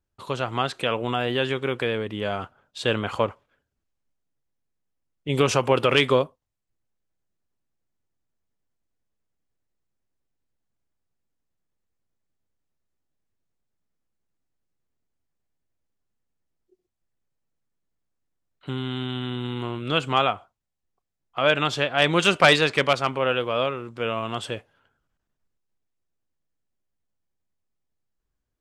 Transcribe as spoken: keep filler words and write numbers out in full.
cosas más que alguna de ellas yo creo que debería ser mejor. Incluso Puerto Rico. Mm, no es mala. A ver, no sé. Hay muchos países que pasan por el Ecuador, pero no sé.